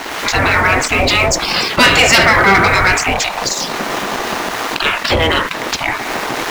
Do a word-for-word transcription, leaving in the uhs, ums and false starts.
to my Redskin jeans, but the zipper part of the Redskin jeans. In and out.